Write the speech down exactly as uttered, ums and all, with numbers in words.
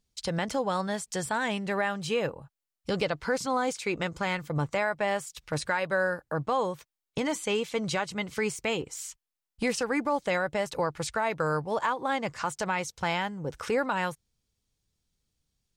to mental wellness designed around you. You'll get a personalized treatment plan from a therapist, prescriber, or both in a safe and judgment-free space. Your Cerebral therapist or prescriber will outline a customized plan with clear milestones